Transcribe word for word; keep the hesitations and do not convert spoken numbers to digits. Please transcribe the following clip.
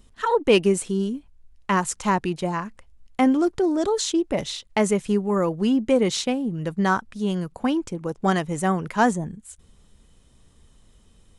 "How big is he?" asked Happy Jack, and looked a little sheepish, as if he were a wee bit ashamed of not being acquainted with one of his own cousins.